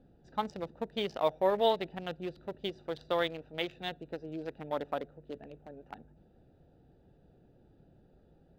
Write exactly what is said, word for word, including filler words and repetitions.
This concept of cookies are horrible. They cannot use cookies for storing information in it because a user can modify the cookie at any point in time.